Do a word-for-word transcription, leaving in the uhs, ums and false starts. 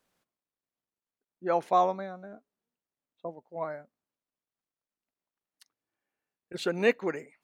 Y'all follow me on that? It's awful quiet. It's iniquity.